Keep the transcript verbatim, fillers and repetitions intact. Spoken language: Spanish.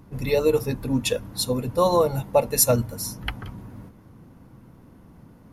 Criaderos de trucha, sobre todo en las partes altas.